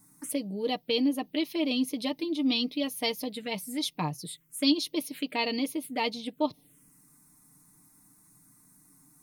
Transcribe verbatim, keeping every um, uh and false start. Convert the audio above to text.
assegura apenas a preferência de atendimento e acesso a diversos espaços, sem especificar a necessidade de portão.